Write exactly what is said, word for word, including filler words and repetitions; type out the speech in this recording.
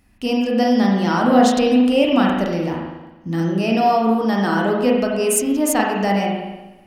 ಕೇಂದ್ರದಲ್ಲಿ ನನ್ ಯಾರೂ ಅಷ್ಟೇನು ಕೇರ್ ಮಾಡ್ತಿರ್ಲಿಲ್ಲ. ನಂಗೇನೋ ಅವ್ರು ನನ್ನ ಆರೋಗ್ಯದ್ ಬಗ್ಗೆ ಸೀರಿಯಸ್ ಆಗಿದ್ದಾರೆ